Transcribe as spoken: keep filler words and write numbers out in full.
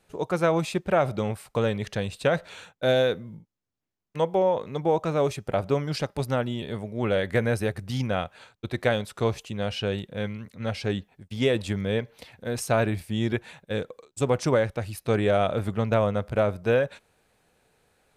okazało się prawdą w kolejnych częściach. E, No bo, no bo okazało się prawdą, już jak poznali w ogóle genezę, jak Dina, dotykając kości naszej, em, naszej wiedźmy, e, Sary Fir, e, zobaczyła jak ta historia wyglądała naprawdę,